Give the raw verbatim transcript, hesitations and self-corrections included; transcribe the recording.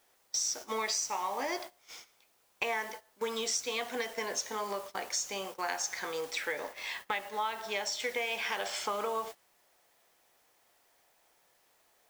more solid. And when you stamp on it, then it's going to look like stained glass coming through. My blog yesterday had a photo of